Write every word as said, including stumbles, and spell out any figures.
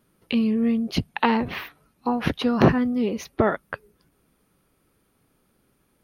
in Range F of Johannesburg.